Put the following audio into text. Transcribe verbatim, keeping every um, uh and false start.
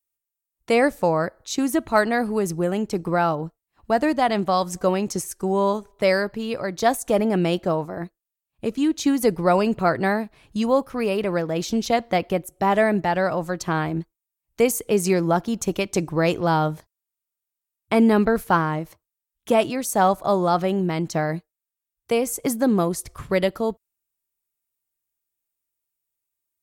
Therefore, choose a partner who is willing to grow, whether that involves going to school, therapy, or just getting a makeover. If you choose a growing partner, you will create a relationship that gets better and better over time. This is your lucky ticket to great love. And number five, get yourself a loving mentor. This is the most critical